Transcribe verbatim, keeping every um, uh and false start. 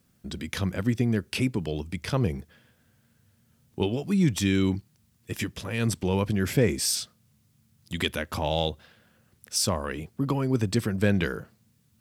and to become everything they're capable of becoming. Well, what will you do if your plans blow up in your face? You get that call. Sorry, we're going with a different vendor.